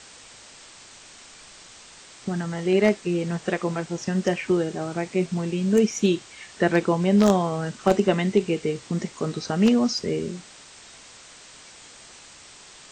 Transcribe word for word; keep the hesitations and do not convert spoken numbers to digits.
Bueno, me alegra que nuestra conversación te ayude, la verdad que es muy lindo y sí, te recomiendo enfáticamente que te juntes con tus amigos. Eh,